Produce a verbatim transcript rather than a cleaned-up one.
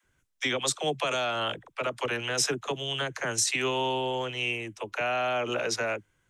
digamos como para, para ponerme a hacer como una canción y tocarla, o sea,